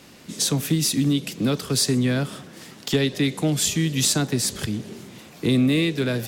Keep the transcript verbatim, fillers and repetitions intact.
son Fils unique, notre Seigneur, qui a été conçu du Saint-Esprit, est né de la